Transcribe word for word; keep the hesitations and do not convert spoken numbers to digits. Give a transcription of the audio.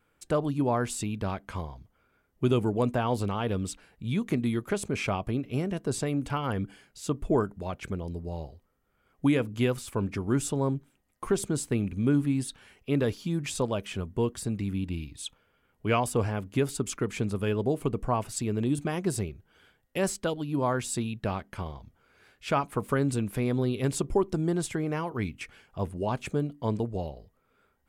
W R C dot com. With over one thousand items, you can do your Christmas shopping and at the same time support Watchmen on the Wall. We have gifts from Jerusalem, Christmas-themed movies, and a huge selection of books and D V Ds. We also have gift subscriptions available for the Prophecy in the News magazine. S W R C dot com. Shop for friends and family and support the ministry and outreach of Watchmen on the Wall.